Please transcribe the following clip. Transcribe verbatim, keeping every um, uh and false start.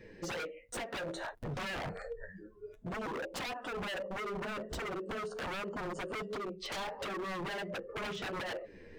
second death. The chapter that we went to, First Corinthians, the fifteenth chapter, we read the portion that